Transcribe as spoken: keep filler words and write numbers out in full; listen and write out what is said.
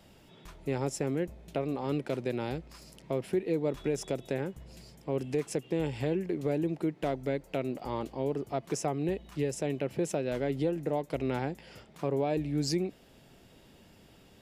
यहाँ से हमें टर्न ऑन कर देना है और फिर एक बार प्रेस करते हैं और देख सकते हैं held volume quick talkback turn on, और आपके सामने ये ऐसा इंटरफेस आ जाएगा। यल ड्रॉ करना है और वाइल यूजिंग